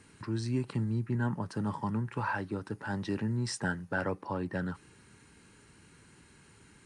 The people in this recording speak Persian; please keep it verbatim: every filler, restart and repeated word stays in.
روزیه که میبینم آتنا خانم تو حیاط پنجره نیستن برا پائیدن